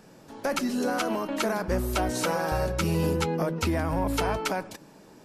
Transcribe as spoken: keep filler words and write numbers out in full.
Petit lame, crabe facade, on dit on fait pas.